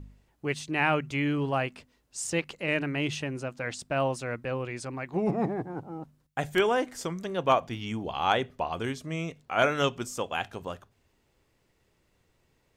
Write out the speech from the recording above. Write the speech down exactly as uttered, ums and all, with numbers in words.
which now do like sick animations of their spells or abilities. I'm like, ooh. I feel like something about the U I bothers me. I don't know if it's the lack of like